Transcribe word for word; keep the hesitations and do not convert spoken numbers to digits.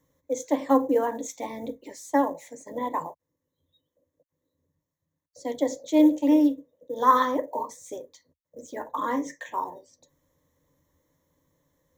is to help you understand yourself as an adult. So just gently lie or sit with your eyes closed.